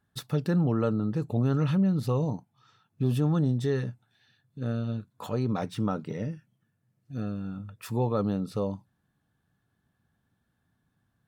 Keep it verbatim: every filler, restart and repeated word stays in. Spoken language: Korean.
연습할 때는 몰랐는데 공연을 하면서 요즘은 이제 거의 마지막에 죽어가면서